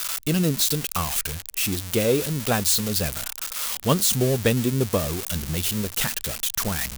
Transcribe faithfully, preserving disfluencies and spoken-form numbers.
In an instant after, she is gay and gladsome as ever, once more bending the bow and making the catgut twang.